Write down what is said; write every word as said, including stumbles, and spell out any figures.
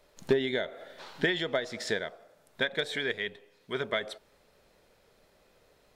There you go. There's your basic setup. That goes through the head with a Bates.